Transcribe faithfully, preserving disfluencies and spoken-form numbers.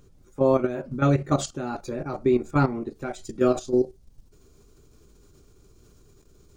for uh, belly costata have been found attached to dorsal